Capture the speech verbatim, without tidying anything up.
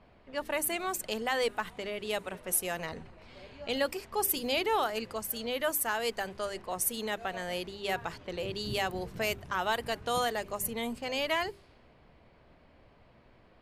Lo que ofrecemos es la de pastelería profesional. En lo que es cocinero, el cocinero sabe tanto de cocina, panadería, pastelería, buffet, abarca toda la cocina en general.